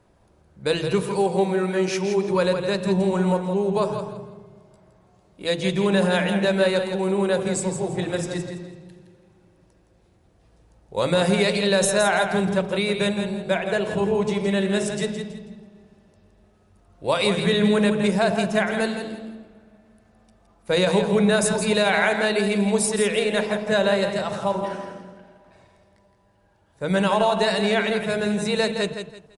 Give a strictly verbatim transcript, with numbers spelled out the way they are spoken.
بل دفئهم المنشود ولذتهم المطلوبة يجدونها عندما يكونون في صفوف المسجد، وما هي إلا ساعة تقريبا بعد الخروج من المسجد، وإذ بالمنبهات تعمل فيهب الناس إلى عملهم مسرعين حتى لا يتأخروا. فمن أراد أن يعرف منزلة